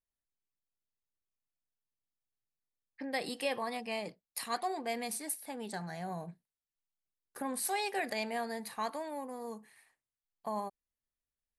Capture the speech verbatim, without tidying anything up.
근데 이게 만약에 자동 매매 시스템이잖아요. 그럼 수익을 내면은 자동으로,